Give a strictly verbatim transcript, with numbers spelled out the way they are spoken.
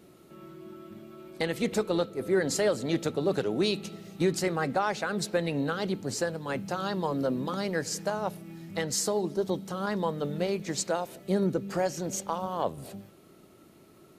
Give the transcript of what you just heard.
And if you took a look, if you're in sales and you took a look at a week, you'd say, my gosh, I'm spending ninety percent of my time on the minor stuff and so little time on the major stuff in the presence of.